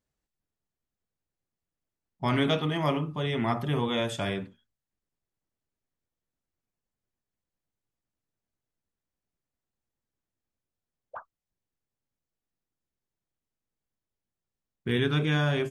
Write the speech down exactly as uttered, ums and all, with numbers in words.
Conway का तो नहीं मालूम, पर ये मात्रे हो गया शायद। पहले तो क्या